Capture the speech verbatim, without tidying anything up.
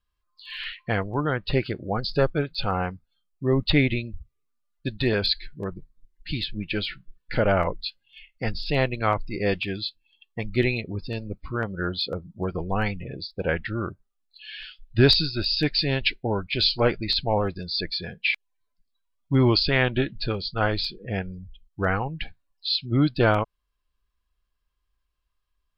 And we're going to take it one step at a time, rotating the disc or the piece we just cut out and sanding off the edges and getting it within the perimeters of where the line is that I drew. This is a six inch or just slightly smaller than six inch. We will sand it until it's nice and round, smoothed out.